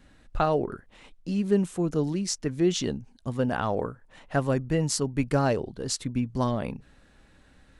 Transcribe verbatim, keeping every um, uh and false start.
power, even for the least division of an hour, have I been so beguiled as to be blind.